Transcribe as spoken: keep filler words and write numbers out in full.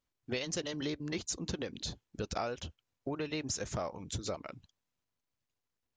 Wer in seinem Leben nichts unternimmt, wird alt, ohne Lebenserfahrung zu sammeln.